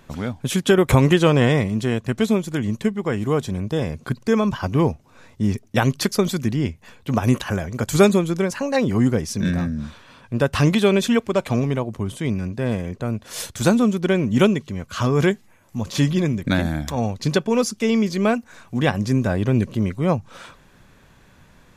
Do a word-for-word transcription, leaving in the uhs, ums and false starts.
실제로 경기 전에 이제 대표 선수들 인터뷰가 이루어지는데 그때만 봐도 이 양측 선수들이 좀 많이 달라요. 그러니까 두산 선수들은 상당히 여유가 있습니다. 음. 일단 단기전은 실력보다 경험이라고 볼 수 있는데 일단 두산 선수들은 이런 느낌이에요. 가을을 뭐 즐기는 느낌. 네. 어, 진짜 보너스 게임이지만 우리 안 진다 이런 느낌이고요.